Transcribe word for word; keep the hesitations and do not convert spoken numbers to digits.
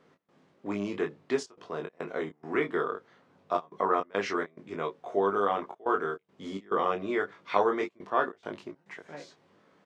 we need a discipline and a rigor um, around measuring, you know, quarter on quarter, year on year, how we're making progress on key metrics. Right.